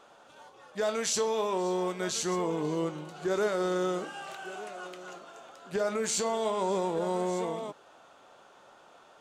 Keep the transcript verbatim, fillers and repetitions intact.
گلو شونشون گره گلو شون